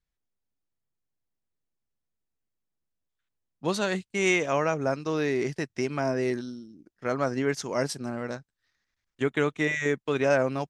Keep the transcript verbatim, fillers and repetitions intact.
Vos sabés que ahora hablando de este tema del Real Madrid versus Arsenal, ¿verdad? Yo creo que podría dar una